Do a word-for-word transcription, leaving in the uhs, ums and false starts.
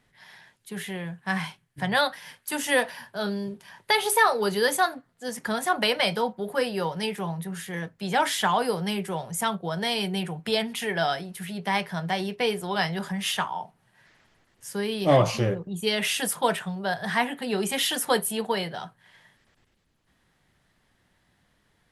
就是唉。反正就是，嗯，但是像我觉得像，呃可能像北美都不会有那种，就是比较少有那种像国内那种编制的，就是一待可能待一辈子，我感觉就很少，所以还哦，是有是。一些试错成本，还是可以有一些试错机会的。